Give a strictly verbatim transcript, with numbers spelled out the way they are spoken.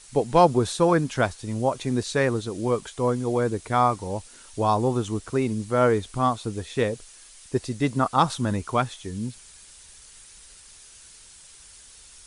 But Bob was so interested in watching the sailors at work stowing away the cargo while others were cleaning various parts of the ship that he did not ask many questions.